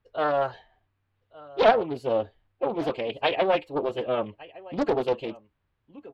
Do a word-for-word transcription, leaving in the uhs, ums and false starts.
Uh, uh, yeah, that one was uh, that one was okay. I, I liked what was it? Um, Luca was okay.